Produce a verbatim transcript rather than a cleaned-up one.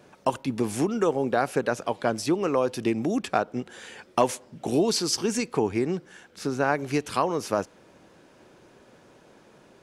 auch die Bewunderung dafür, dass auch ganz junge Leute den Mut hatten, auf großes Risiko hin zu sagen, wir trauen uns was.